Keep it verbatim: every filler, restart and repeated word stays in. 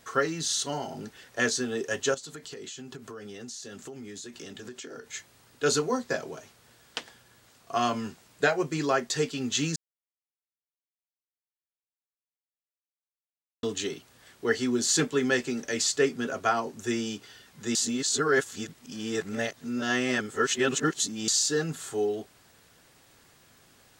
praise song as a, a justification to bring in sinful music into the church. Does it work that way? Um, that would be like taking Jesus, G, where he was simply making a statement about the the sinful